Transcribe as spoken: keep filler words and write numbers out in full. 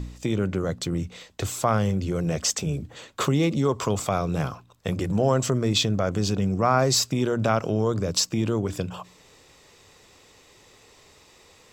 Theater Directory to find your next team. Create your profile now and get more information by visiting rise theater dot org. That's theater with an